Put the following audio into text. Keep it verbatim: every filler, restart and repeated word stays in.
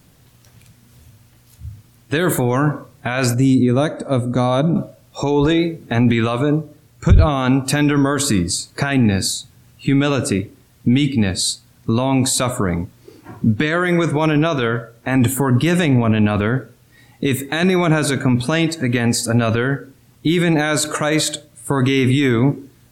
Therefore, as the elect of God, holy and beloved, put on tender mercies, kindness, humility, meekness, long-suffering, bearing with one another and forgiving one another. If anyone has a complaint against another, even as Christ forgave you,